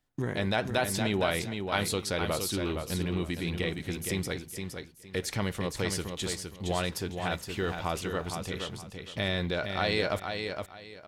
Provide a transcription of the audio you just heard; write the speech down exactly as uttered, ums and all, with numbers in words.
Right. And that that's right. to, me that, that's to me why I'm so excited I'm about so Sulu and the new movie being gay, because it seems like it seems like it's coming from a place of just wanting to have pure positive representation. And uh, I, uh, I, uh, I, uh,